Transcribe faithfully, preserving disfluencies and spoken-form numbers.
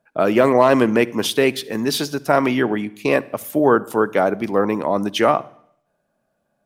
Uh, young linemen make mistakes, and this is the time of year where you can't afford for a guy to be learning on the job.